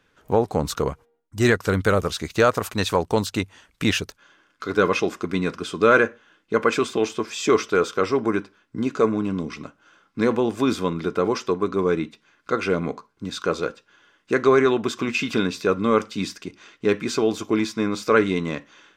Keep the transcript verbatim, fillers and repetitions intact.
Волконского. Директор императорских театров князь Волконский пишет: «Когда я вошел в кабинет государя, я почувствовал, что все, что я скажу, будет никому не нужно. Но я был вызван для того, чтобы говорить. Как же я мог не сказать? Я говорил об исключительности одной артистки, я описывал закулисные настроения.